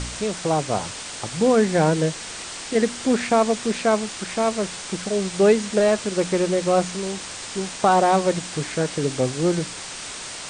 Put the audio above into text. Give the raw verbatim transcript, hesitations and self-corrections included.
Eu falava, ah, acabou já, né? Ele puxava, puxava, puxava, puxou uns dois metros daquele negócio, não, não parava de puxar aquele bagulho.